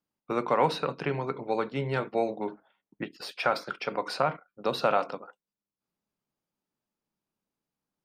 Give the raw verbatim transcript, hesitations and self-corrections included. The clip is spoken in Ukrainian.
Великороси отримали у володіння Волгу від сучасних Чебоксар до Саратова.